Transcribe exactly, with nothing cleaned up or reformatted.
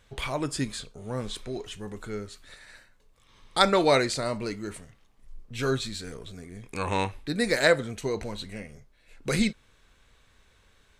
Politics run sports, bro, because I know why they signed Blake Griffin. Jersey sales, nigga. Uh-huh. The nigga averaging twelve points a game. But he